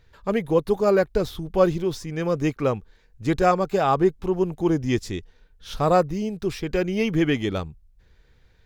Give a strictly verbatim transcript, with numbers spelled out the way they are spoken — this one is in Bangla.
আমি গতকাল একটা সুপারহিরো সিনেমা দেখলাম যেটা আমাকে আবেগপ্রবণ করে দিয়েছে। সারাদিন তো সেটা নিয়েই ভেবে গেলাম।